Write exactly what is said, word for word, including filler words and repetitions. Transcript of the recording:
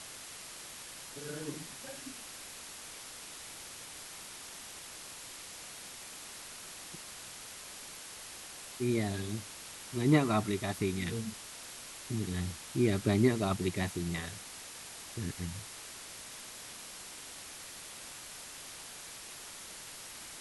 Iya, banyak kok aplikasinya. Nah, iya, banyak kok aplikasinya. Heeh.